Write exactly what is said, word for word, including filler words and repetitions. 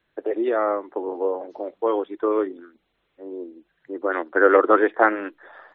batería, un poco con, con juegos y todo, y, y, y bueno, pero los dos están